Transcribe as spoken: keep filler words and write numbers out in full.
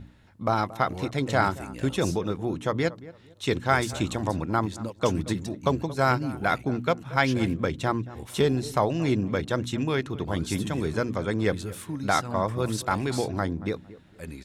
Bà Phạm Thị Thanh Trà, Thứ trưởng Bộ Nội vụ cho biết, triển khai chỉ trong vòng một năm, Cổng Dịch vụ Công Quốc gia đã cung cấp hai nghìn bảy trăm trên sáu nghìn bảy trăm chín mươi thủ tục hành chính cho người dân và doanh nghiệp, đã có hơn tám mươi bộ ngành địa